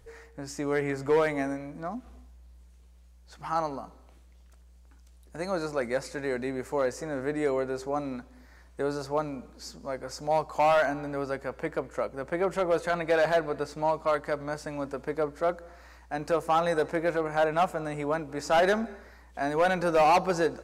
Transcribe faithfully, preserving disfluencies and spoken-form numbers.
and see where he's going, and then, you know, subhanallah. I think it was just like yesterday or the day before, I seen a video where this one, there was this one, like a small car, and then there was like a pickup truck. The pickup truck was trying to get ahead, but the small car kept messing with the pickup truck, until finally the pickup truck had enough, and then he went beside him, and he went into the opposite